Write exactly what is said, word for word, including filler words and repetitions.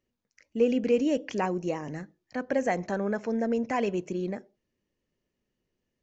Le librerie Claudiana rappresentano una fondamentale vetrina